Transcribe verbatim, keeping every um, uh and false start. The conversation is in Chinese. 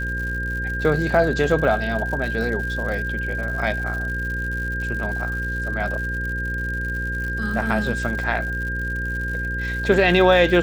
就一开始接受不了那样嘛，后面觉得也无所谓，就觉得爱他、尊重他，怎么样都，但还是分开了。就是 anyway 就